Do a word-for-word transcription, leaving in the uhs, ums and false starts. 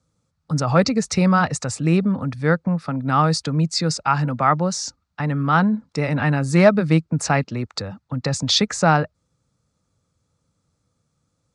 Unser heutiges Thema ist das Leben und Wirken von Gnaeus Domitius Ahenobarbus, einem Mann, der in einer sehr bewegten Zeit lebte und dessen Schicksal